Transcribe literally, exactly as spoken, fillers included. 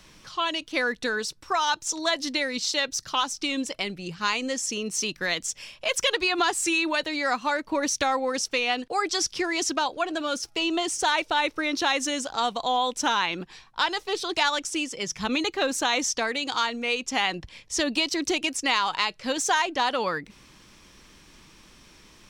Iconic characters, props, legendary ships, costumes, and behind-the-scenes secrets. It's going to be a must-see whether you're a hardcore Star Wars fan or just curious about one of the most famous sci-fi franchises of all time. Unofficial Galaxies is coming to Kosai starting on May tenth, so get your tickets now at kosai dot org.